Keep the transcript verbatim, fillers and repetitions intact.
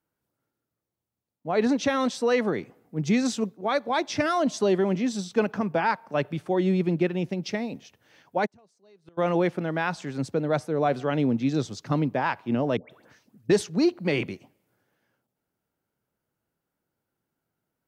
Why he doesn't challenge slavery? When Jesus, why, why challenge slavery when Jesus is going to come back like before you even get anything changed? Why tell slaves to run away from their masters and spend the rest of their lives running when Jesus was coming back, you know, like this week maybe?